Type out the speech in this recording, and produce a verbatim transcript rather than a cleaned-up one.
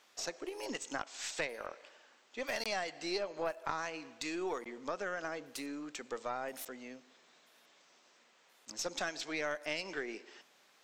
It's like, what do you mean it's not fair? Do you have any idea what I do or your mother and I do to provide for you? And sometimes we are angry